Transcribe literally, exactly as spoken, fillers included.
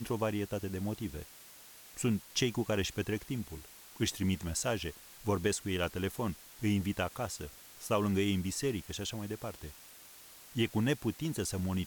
într-o varietate de motive. Sunt cei cu care își petrec timpul, își trimit mesaje, vorbesc cu ei la telefon, îi invită acasă, stau lângă ei în biserică și așa mai departe. E cu neputință să monitorizezi